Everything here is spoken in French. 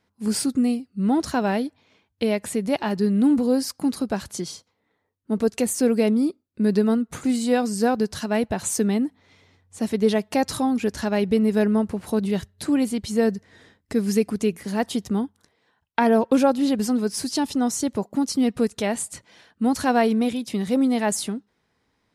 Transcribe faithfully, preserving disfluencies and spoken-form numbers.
Vous soutenez mon travail et accédez à de nombreuses contreparties. Mon podcast Sologamy me demande plusieurs heures de travail par semaine. Ça fait déjà quatre ans que je travaille bénévolement pour produire tous les épisodes que vous écoutez gratuitement. Alors aujourd'hui, j'ai besoin de votre soutien financier pour continuer le podcast. Mon travail mérite une rémunération.